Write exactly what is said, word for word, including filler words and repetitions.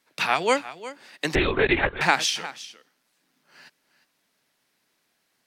power, and they already had passion.